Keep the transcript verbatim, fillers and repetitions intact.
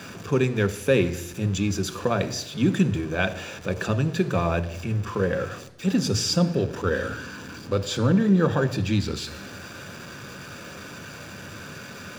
putting their faith in Jesus Christ. You can do that by coming to God in prayer. It is a simple prayer, but surrendering your heart to Jesus